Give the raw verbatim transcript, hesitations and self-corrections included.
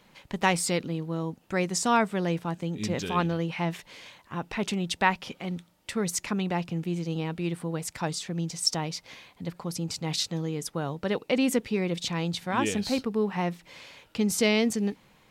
But they certainly will breathe a sigh of relief, I think, Indeed. to finally have uh, patronage back and tourists coming back and visiting our beautiful West Coast from interstate and, of course, internationally as well. But it, it is a period of change for us, yes. and people will have concerns, and